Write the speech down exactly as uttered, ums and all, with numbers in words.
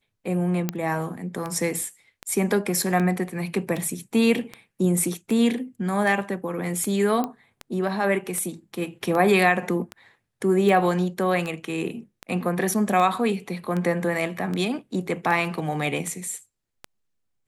en un empleado. Entonces, siento que solamente tenés que persistir, insistir, no darte por vencido y vas a ver que sí, que, que va a llegar tu, tu día bonito en el que encontres un trabajo y estés contento en él también y te paguen como mereces.